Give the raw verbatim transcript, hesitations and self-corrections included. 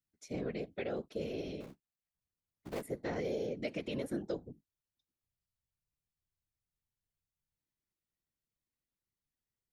Chévere, pero ¿qué receta de, de qué tienes antojo?